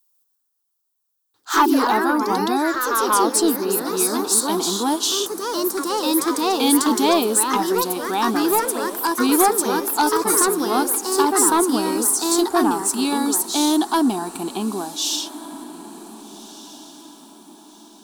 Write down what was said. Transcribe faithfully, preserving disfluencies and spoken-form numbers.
Have you ever wondered how to read years in English? In today's, in today's everyday grammar, we will take a closer look at some ways to pronounce years in American English.